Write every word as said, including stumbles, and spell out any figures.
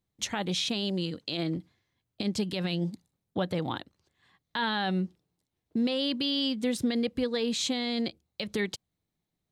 try to shame you in into giving what they want. Um, maybe there's manipulation if they're